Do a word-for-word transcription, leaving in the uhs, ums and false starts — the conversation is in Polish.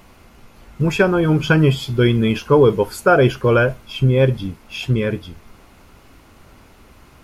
Musiano ją przenieść do innej szkoły, bo w starej szkole śmierdzi, śmierdzi.